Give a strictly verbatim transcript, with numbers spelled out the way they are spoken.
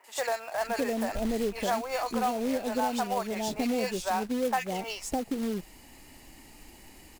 Właścicielem emerytem, emerytem i żałuję ogromnie, że nasza młodzież nie wjeżdża w takie miejsce.